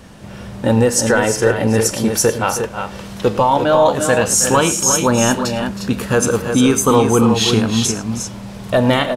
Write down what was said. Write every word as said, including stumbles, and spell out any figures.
And this drives it, and this keeps it up. The ball mill is at a slight slant because of these little wooden shims. And that